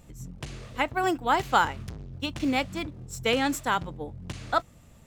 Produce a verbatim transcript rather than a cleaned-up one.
Hyperlink Wi-Fi. Get connected, stay unstoppable. Up